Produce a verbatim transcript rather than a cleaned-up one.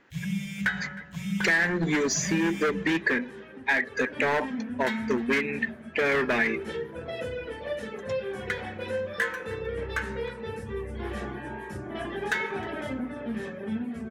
Can you see the beacon at the top of the wind turbine?